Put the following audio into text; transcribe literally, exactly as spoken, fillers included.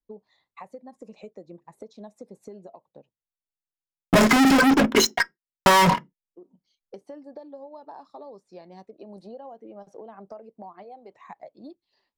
حسيت نفسي في الحتة دي، ما حسيتش نفسي في السيلز أكتر. بس أنتِ وأنتِ بتشت آه. السيلز ده اللي هو بقى خلاص يعني هتبقي مديرة وهتبقي مسؤولة عن target معين بتحققيه،